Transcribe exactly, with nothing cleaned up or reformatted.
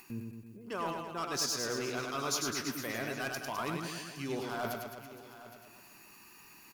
No, not necessarily. Unless you're a true fan, and that's fine. You will have